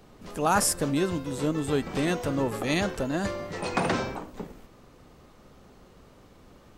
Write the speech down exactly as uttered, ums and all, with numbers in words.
clássica mesmo, dos anos oitenta, noventa, né?